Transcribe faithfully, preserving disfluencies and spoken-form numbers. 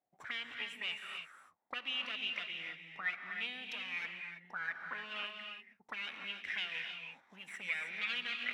When is this? w w w dot new dawn dot org dot u k. We see a lineup